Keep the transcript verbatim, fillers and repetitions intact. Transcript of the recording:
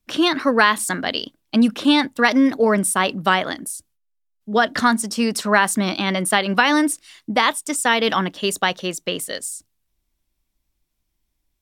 can't harass somebody, and you can't threaten or incite violence. What constitutes harassment and inciting violence? That's decided on a case-by-case basis.